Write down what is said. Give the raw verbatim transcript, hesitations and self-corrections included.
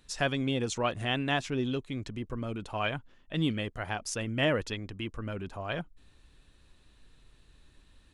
having me at his right hand, naturally looking to be promoted higher, and you may perhaps say meriting to be promoted higher.